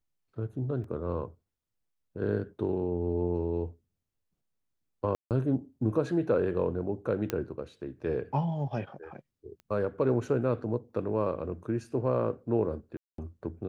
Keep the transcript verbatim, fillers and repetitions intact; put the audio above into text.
最近何かな。えーっと、あ、最近昔見た映画をね、もう一回見たりとかしていて、ああ、はいはいはい。あ、やっぱり面白いなと思ったのは、あのクリストファー・ノーランっていう監督